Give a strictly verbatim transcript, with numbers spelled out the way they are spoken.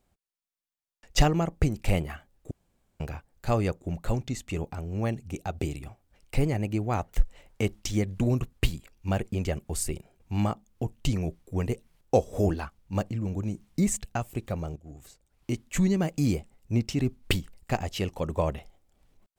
Chal mar piny Kenya ka oya kuom counties piero ang'wen gi abiriyo. Kenya nigi wath e tie duond pi mar Indian Ocean ma oting'o kuonde ohula ma iluongo ni East Africa Mangroves. E chunye ma iye nitiere pi ka achiel kod gode.